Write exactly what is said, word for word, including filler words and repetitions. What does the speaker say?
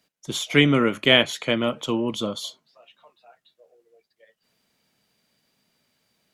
The streamer of gas came out towards us.